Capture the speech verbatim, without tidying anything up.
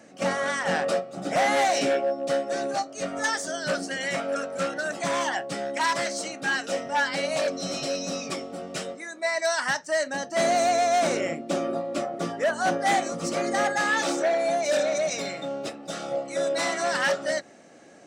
Hey! 動き出すぜ心が枯れしまう前に夢の果てまで呼んで打ち鳴らせ夢の果て